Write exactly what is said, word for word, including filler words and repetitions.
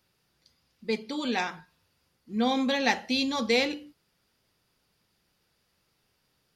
Betula: nombre latino del